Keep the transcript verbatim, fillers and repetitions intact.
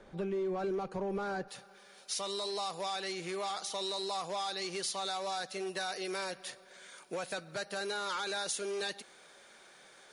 والمكرمات صلى الله عليه وصلى الله عليه صلوات دائمات وثبتنا على سنته